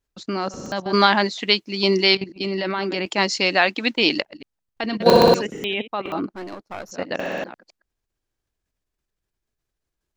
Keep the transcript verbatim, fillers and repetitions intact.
aslında bunlar hani sürekli yenile yenilemen gereken şeyler gibi değil. Hani borsa şeyi falan hani o tarz şeyler.